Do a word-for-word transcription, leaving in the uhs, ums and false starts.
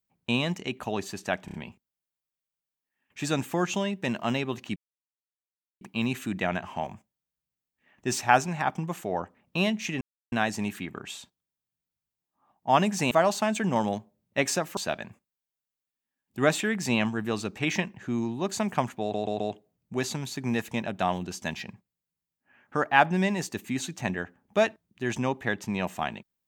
and a cholecystectomy. She's unfortunately been unable to keep any food down at home. This hasn't happened before, and she denies any fevers. On exam, vital signs are normal, except for seven. The rest of your exam reveals a patient who looks uncomfortable with some significant abdominal distension. Her abdomen is diffusely tender, but there's no peritoneal finding.